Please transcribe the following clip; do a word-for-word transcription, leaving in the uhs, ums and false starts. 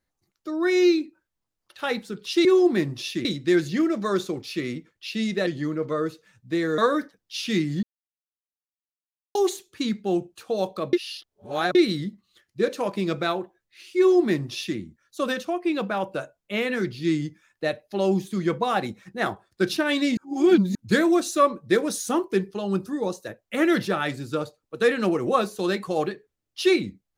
three types of chi. Human chi. There's universal chi, chi that universe. There's earth chi. Most people talk about chi. They're talking about human chi. So they're talking about the energy that flows through your body. Now, the Chinese, there was some, there was something flowing through us that energizes us, but they didn't know what it was, so they called it chi.